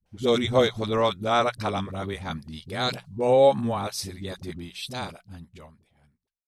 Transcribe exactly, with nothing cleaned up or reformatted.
گزاری‌های خود را در قلمرو همدیگر با موثریت بیشتر انجام دهند.